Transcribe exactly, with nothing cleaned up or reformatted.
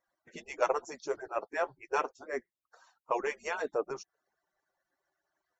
Eraikinik garrantzitsuenen artean Bidartzain jauregia eta deus.